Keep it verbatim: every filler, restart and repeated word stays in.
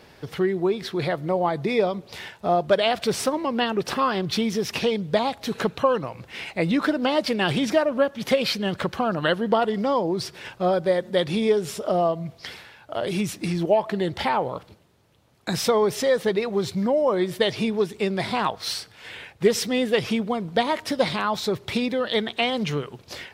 Three weeks, we have no idea. Uh, but after some amount of time, Jesus came back to Capernaum. And you can imagine now, he's got a reputation in Capernaum. Everybody knows uh, that, that he is, um, uh, he's, he's walking in power. And so it says that it was noise that he was in the house. This means that he went back to the house of Peter and Andrew.